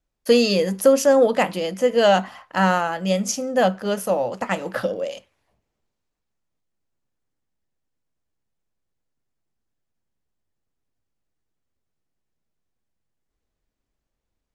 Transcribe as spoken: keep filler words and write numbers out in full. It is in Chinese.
所以周深，我感觉这个啊、年轻的歌手大有可为。